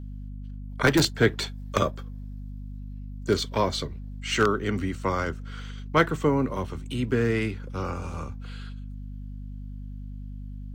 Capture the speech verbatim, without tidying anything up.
I just picked up this awesome Shure M V five microphone off of eBay. Uh,